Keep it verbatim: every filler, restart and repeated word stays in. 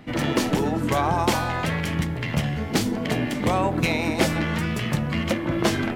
Move wrong, broken,